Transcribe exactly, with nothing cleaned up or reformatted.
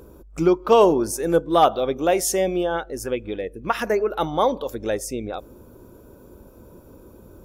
glucose in the blood or glycemia is regulated. ما حدا يقول amount of glycemia.